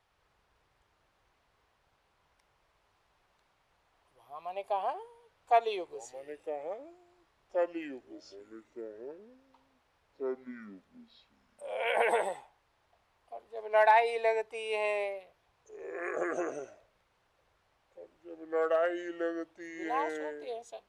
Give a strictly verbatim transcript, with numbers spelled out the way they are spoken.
वहाँ मैंने कहा कलियुग से, मैंने कहा कलियुग से, मैंने कहा कलियुग से। और जब लड़ाई लगती है, और जब लड़ाई लगती है, विनाश होती है सब,